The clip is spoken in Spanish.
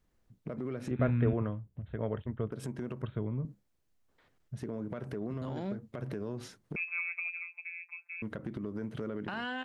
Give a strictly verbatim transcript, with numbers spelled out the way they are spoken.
La película así parte Mm, uno, no sé, como por ejemplo tres centímetros por segundo. Así como que parte uno, después no. parte dos, un capítulo dentro de la película. Ah,